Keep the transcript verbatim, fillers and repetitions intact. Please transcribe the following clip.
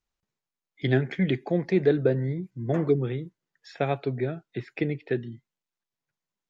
Il inclut les comtés d'Albany, Montgomery, Saratoga et Schenectady.